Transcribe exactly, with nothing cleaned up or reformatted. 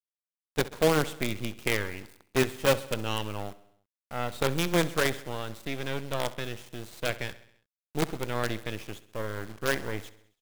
the corner speed he carries is just phenomenal. Uh, so he wins race one. Stephen Odendahl finishes second. Luca Bernardi finishes third. Great race